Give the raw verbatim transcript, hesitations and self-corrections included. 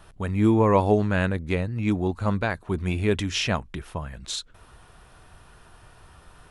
When you are a whole man again, you will come back with me here to shout defiance.